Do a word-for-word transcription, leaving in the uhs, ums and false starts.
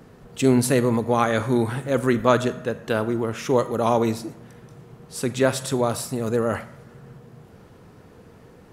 June Sabo-Maguire, who every budget that uh, we were short would always suggest to us, you know, there are